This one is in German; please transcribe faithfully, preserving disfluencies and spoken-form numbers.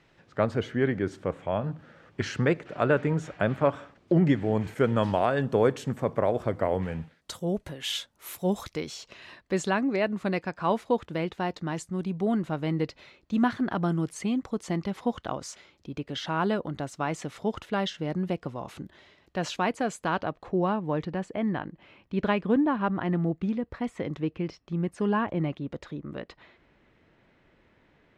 Das ist ein ganz schwieriges Verfahren. Es schmeckt allerdings einfach ungewohnt für einen normalen deutschen Verbrauchergaumen. Tropisch, fruchtig. Bislang werden von der Kakaofrucht weltweit meist nur die Bohnen verwendet. Die machen aber nur zehn Prozent der Frucht aus. Die dicke Schale und das weiße Fruchtfleisch werden weggeworfen. Das Schweizer Start-up Coa wollte das ändern. Die drei Gründer haben eine mobile Presse entwickelt, die mit Solarenergie betrieben wird.